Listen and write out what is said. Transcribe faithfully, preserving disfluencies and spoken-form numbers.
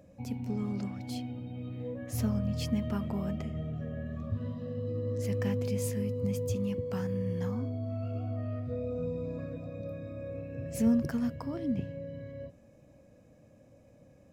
тепло луч солнечной погоды. Закат рисует на стене панно. Звон колокольный